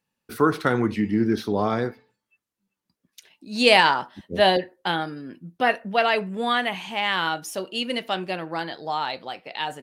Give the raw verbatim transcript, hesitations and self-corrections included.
The first time, would you do this live? Yeah, the um, but what I want to have, so even if I'm going to run it live, like as a